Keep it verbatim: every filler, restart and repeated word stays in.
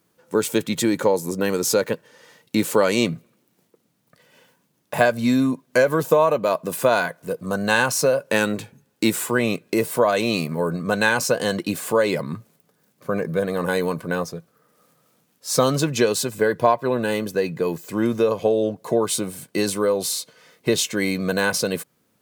Verse fifty-two, he calls the name of the second Ephraim. Have you ever thought about the fact that Manasseh and Ephraim, Ephraim or Manasseh and Ephraim, depending on how you want to pronounce it, sons of Joseph, very popular names. They go through the whole course of Israel's history, Manasseh and Ephraim.